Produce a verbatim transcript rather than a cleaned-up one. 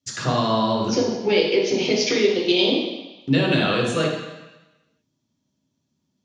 It's called. So wait, it's a history of the game? No, no, it's like